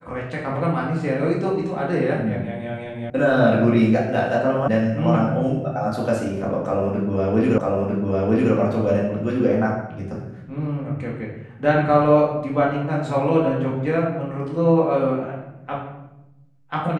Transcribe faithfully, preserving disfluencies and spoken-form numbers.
Krecek apa kan manis ya, oh, itu itu ada ya yang yang yang yang, yang. Bener, gurih, nggak nggak nggak terlalu, dan hmm. orang umum bakalan suka sih kalau kalau menurut gua, gua juga kalau menurut gua, gua juga pernah coba dan menurut gua juga enak gitu. Hmm, oke okay, oke. Okay. Dan kalau dibandingkan Solo dan Jogja, menurut lo uh, ap, apa